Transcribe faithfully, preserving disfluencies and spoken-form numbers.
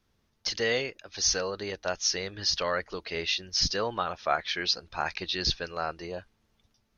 Today, a facility at that same historic location still manufactures and packages Finlandia.